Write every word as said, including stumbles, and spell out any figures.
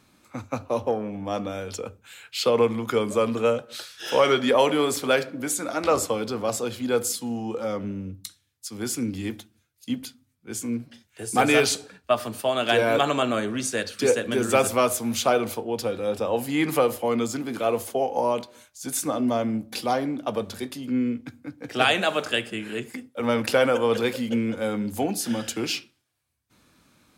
Oh Mann, Alter. Shoutout Luca und Sandra. Freunde, die Audio ist vielleicht ein bisschen anders heute, was euch wieder zu, ähm, zu wissen gibt. Gibt? Wissen? Das Mann, Satz war von vornherein. Der, Mach nochmal neu. Reset. Reset der der Satz war zum Scheitern verurteilt, Alter. Auf jeden Fall, Freunde, sind wir gerade vor Ort, sitzen an meinem kleinen, aber dreckigen... Klein, aber dreckig, richtig? An meinem kleinen, aber dreckigen ähm, Wohnzimmertisch.